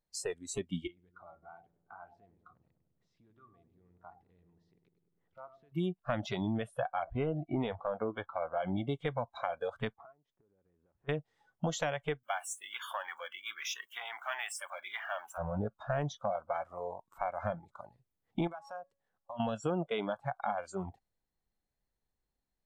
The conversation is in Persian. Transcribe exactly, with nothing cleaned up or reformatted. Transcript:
سرویس دیگه‌ای به کاربر عرضه می‌کنه. سی و دو میلیون قطعه موسیقی. راپسودی همچنین مثل اپل این امکان رو به کاربر میده که با پرداخت پنج دلار اضافه مشترک بسته‌ای خانوادگی بشه که امکان استفاده همزمان پنج کاربر رو فراهم میکنه. این وسط آمازون قیمت ارزون